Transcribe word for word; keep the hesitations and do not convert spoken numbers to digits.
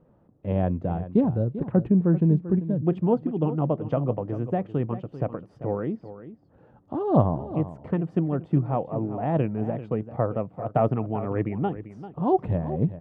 And, uh, yeah, the, the cartoon version is pretty good. Which most people don't know about the Jungle Book is it's actually a bunch of separate stories. Oh. It's kind of similar to how Aladdin is actually part of A Thousand and One Arabian Nights. Okay.